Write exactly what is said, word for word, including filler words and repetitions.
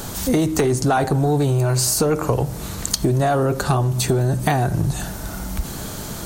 It is like moving in a circle. You never come to an end.